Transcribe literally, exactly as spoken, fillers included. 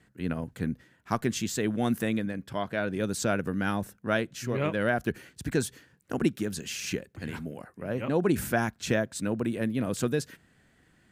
You know, can how can she say one thing and then talk out of the other side of her mouth, right? Shortly yep. thereafter. It's because nobody gives a shit anymore, right? Yep. Nobody fact checks, nobody, and you know, so this,